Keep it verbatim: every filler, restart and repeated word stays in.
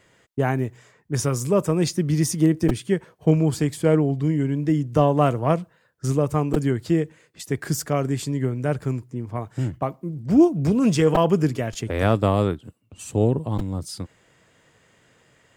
Yani mesela Zlatan'a işte birisi gelip demiş ki homoseksüel olduğu yönünde iddialar var. Zlatan da diyor ki işte kız kardeşini gönder kanıtlayayım falan. Hı. Bak bu bunun cevabıdır gerçekten. Veya daha da sor anlatsın.